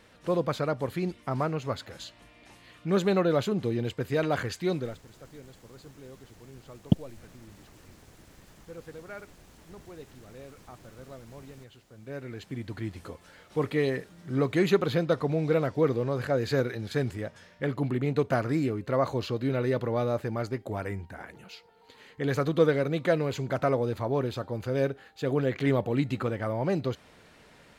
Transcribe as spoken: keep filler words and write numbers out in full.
Todo pasará por fin a manos vascas. No es menor el asunto, y en especial la gestión de las prestaciones por desempleo, que supone un salto cualitativo indiscutible. Pero celebrar no puede equivaler a perder la memoria ni a suspender el espíritu crítico, porque lo que hoy se presenta como un gran acuerdo no deja de ser, en esencia, el cumplimiento tardío y trabajoso de una ley aprobada hace más de cuarenta años. El Estatuto de Gernika no es un catálogo de favores a conceder según el clima político de cada momento,